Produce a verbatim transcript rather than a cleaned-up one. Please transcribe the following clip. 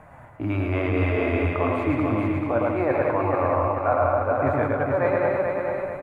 I consigli di quartiere con la, la, la, la, la, la, la, la, la